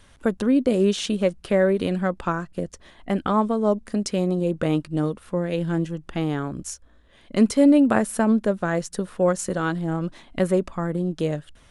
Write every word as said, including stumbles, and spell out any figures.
For three days she had carried in her pocket an envelope containing a banknote for a hundred pounds, intending by some device to force it on him as a parting gift.